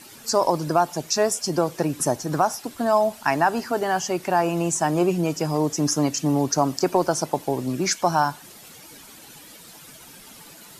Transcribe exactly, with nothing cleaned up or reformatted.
Co od dvadsaťšesť do tridsaťdva stupňov. Aj na východe našej krajiny sa nevyhnete horúcim slnečným lúčom. Teplota sa popoludní vyšplhá